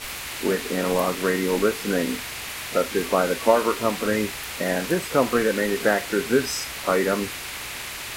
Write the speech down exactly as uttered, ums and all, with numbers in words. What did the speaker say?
with analog radio listening, such as by the Carver Company, and this company that manufactures this item